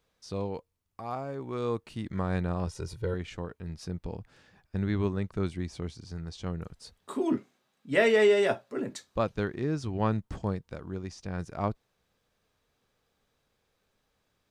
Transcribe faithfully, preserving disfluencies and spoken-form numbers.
So I will keep my analysis very short and simple, and we will link those resources in the show notes. Cool. Yeah, yeah, yeah, yeah. Brilliant. But there is one point that really stands out